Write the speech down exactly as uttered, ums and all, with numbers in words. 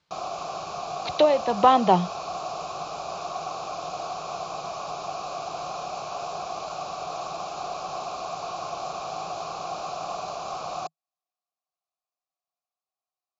Кто эта банда?